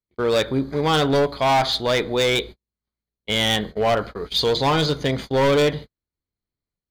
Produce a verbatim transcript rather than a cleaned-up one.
for like we, we wanted low cost, lightweight, and waterproof. So as long as the thing floated,